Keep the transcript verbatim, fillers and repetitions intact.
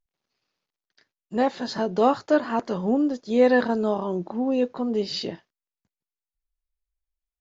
Neffens har dochter hat de hûndertjierrige noch in goede kondysje.